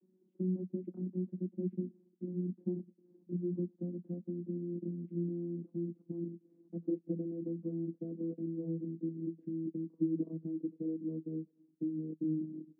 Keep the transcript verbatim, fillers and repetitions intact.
Assisted-enabled brands that were enrolled in V E two include authenticated logos, senior email,